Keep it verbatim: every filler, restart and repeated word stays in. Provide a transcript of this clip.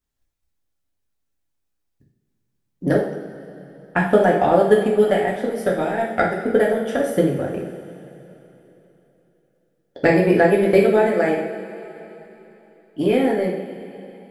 Nope. I feel like all of the people that actually survive are the people that don't trust anybody. Like, if you like, if you think about it, like, yeah, they